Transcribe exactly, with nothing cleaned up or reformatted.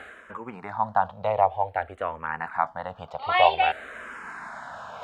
คุณผู้หญิงได้ห้องตามได้รับห้องตามที่จองมานะครับไม่ได้ผิดจากที่จองมา